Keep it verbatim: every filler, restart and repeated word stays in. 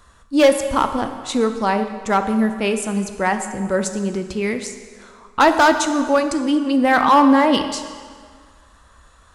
"Yes, Papa," she replied, dropping her face on his breast and bursting into tears. "I thought you were going to leave me there all night."